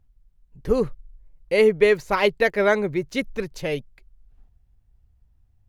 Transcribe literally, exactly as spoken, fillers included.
धुः, एहि वेबसाइटक रङ्ग विचित्र छैक।